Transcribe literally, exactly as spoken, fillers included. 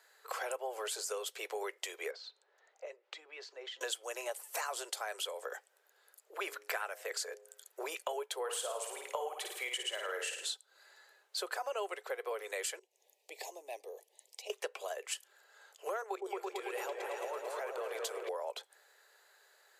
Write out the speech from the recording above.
Credible versus those people were dubious. And Dubious Nation is winning a thousand times over. We've got to fix it. We owe it to ourselves. We owe it to future generations. So come on over to Credibility Nation. Become a member. Take the pledge. Learn what you can do to help bring more credibility to the world.